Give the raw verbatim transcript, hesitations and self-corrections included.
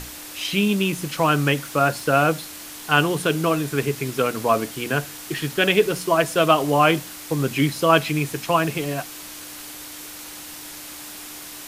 she needs to try and make first serves and also not into the hitting zone of Rybakina. If she's going to hit the slice serve out wide from the juice side, she needs to try and hit it